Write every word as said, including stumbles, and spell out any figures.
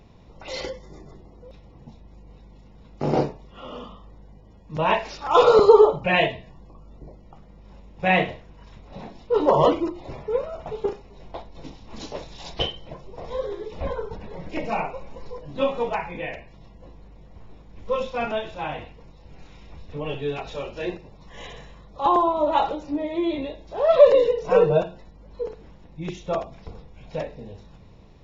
Max. Bed. Bed. Come on. Get up. And don't come back again. Go stand outside. Do you want to do that sort of thing? Oh, that was mean. Amber, you stop protecting us.